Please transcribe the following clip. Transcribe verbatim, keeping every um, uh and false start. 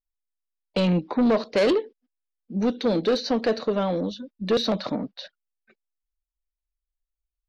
En coup mortel, bouton deux cent quatre-vingt-onze deux cent trente.